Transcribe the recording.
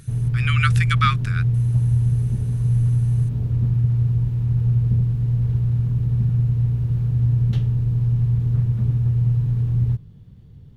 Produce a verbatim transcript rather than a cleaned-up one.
I know nothing about that.